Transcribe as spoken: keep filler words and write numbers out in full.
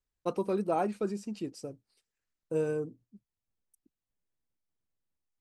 na totalidade fazia sentido, sabe?